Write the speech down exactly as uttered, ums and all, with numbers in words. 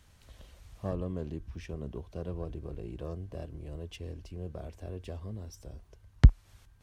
حالا ملی پوشان دختر والیبال ایران در میان چهل تیم برتر جهان هستند.